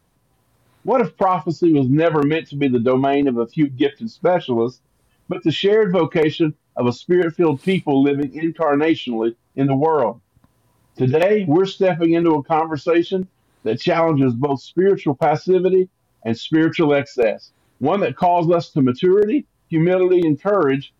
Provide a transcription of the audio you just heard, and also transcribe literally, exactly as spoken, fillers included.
What if prophecy was never meant to be the domain of a few gifted specialists, but the shared vocation of a spirit filled people living incarnationally in the world? Today, we're stepping into a conversation that challenges both spiritual passivity and spiritual excess, one that calls us to maturity, humility, and courage